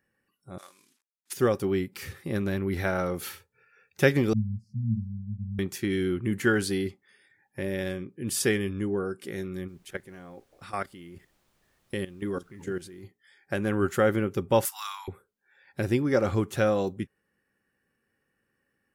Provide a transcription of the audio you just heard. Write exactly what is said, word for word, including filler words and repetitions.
um, throughout the week. And then we have technically going to New Jersey and, and staying in Newark and then checking out hockey in Newark, New Jersey. And then we're driving up to Buffalo. And I think we got a hotel. Be-